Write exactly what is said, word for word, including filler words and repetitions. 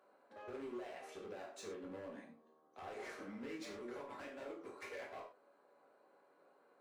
When he left at about two in the morning, I immediately got my notebook out.